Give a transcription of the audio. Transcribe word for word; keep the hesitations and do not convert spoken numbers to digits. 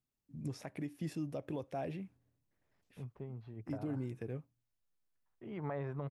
no sacrifício da pilotagem Entendi, e dormir, cara. entendeu? Ih, mas não